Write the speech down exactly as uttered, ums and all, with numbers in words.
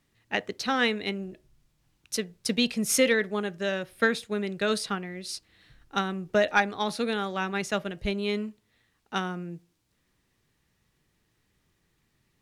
at the time, and to to be considered one of the first women ghost hunters. Um, but I'm also going to allow myself an opinion. Um,